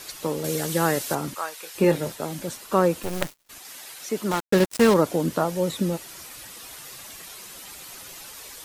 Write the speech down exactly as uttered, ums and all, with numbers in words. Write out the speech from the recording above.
tolle ja jaetaan kaikille, kerrotaan tästä kaikille. Sitten mä ajattelin, että seurakuntaa voisi myös